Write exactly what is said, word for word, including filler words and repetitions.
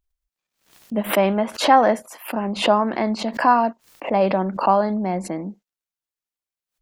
The famous cellists Franchomme and Jacquard played on Collin Mezin.